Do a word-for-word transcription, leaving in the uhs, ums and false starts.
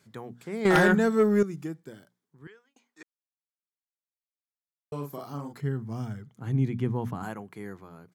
don't care. I never really get that. Really? Off a I don't care vibe. I need to give off a I don't care vibe.